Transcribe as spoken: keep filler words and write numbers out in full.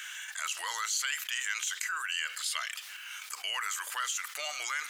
as well as safety and security at the site. The board has requested formal input